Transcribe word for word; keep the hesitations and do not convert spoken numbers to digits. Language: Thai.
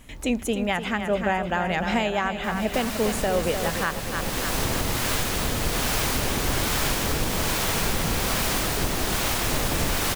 จริงๆเนี่ยทางโรงแรมเราเนี่ยพยายามทำให้เป็น full service นะคะ